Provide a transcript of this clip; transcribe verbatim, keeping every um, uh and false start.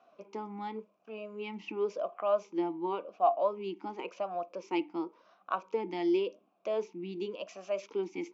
Entitlement premiums rose across the board for all vehicles except motorcycles after the latest bidding exercise closed yesterday.